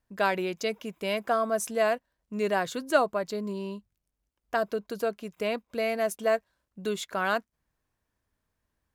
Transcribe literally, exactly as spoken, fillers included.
गाडयेचें कितेंय काम आसल्यार निराशूच जावपाचें न्ही. तातूंत तुजो कितेंय प्लॅन आसल्यार दुश्काळांत